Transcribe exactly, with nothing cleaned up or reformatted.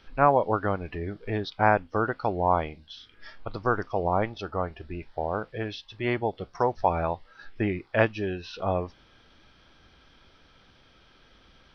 Now what we're going to do is add vertical lines. What the vertical lines are going to be for is to be able to profile the edges of